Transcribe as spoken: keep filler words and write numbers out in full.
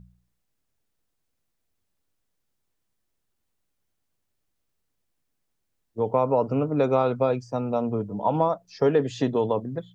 Yok abi, adını bile galiba ilk senden duydum. Ama şöyle bir şey de olabilir.